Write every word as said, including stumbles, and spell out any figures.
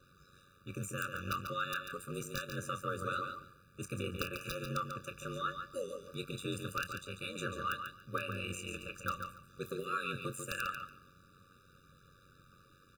You can set up a knock line output from this state in the software as well. This can be a dedicated knock protection light, or you can choose to flash a check engine light where the E C U detects knock with the wiring input set up.